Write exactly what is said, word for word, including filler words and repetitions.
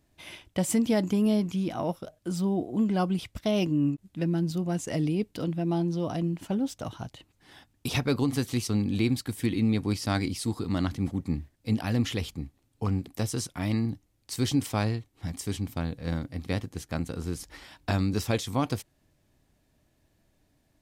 Das sind ja Dinge, die auch so unglaublich prägen, wenn man sowas erlebt und wenn man so einen Verlust auch hat. Ich habe ja grundsätzlich so ein Lebensgefühl in mir, wo ich sage, ich suche immer nach dem Guten, in allem Schlechten. Und das ist ein Zwischenfall, ein Zwischenfall äh, entwertet das Ganze, also ist ähm, das falsche Wort dafür.